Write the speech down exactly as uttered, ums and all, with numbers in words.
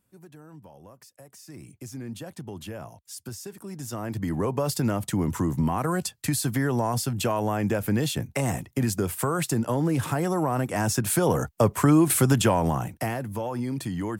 Juvederm Volux X C is an injectable gel specifically designed to be robust enough to improve moderate to severe loss of jawline definition, and it is the first and only hyaluronic acid filler approved for the jawline. Add volume to your